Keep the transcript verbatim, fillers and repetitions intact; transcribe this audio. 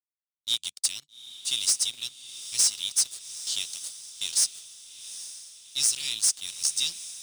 египтян, филистимлян, ассирийцев, хеттов, персов. Израильский раздел